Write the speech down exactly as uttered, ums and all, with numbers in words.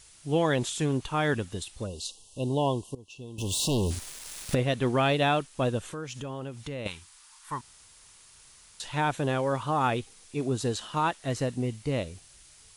Lawrence soon tired of this place and longed for a change of scene. They had to ride out by the first dawn of day. For half an hour high, it was as hot as at midday.